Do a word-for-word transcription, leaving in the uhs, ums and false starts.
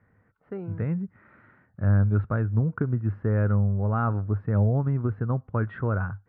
Sim. Entende? Uh, meus pais nunca me disseram, Olavo, você é homem, você não pode chorar.